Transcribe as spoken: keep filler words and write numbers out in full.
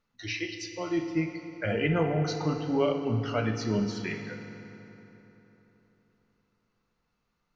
Geschichtspolitik, Erinnerungskultur und Traditionspflege.